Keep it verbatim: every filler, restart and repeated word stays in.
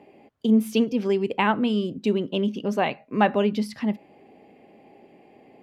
instinctively, without me doing anything, it was like my body just kind of